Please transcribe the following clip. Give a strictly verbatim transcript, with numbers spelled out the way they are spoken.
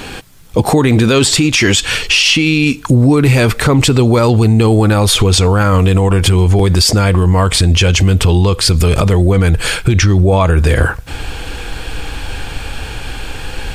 According to those teachers, she would have come to the well when no one else was around in order to avoid the snide remarks and judgmental looks of the other women who drew water there.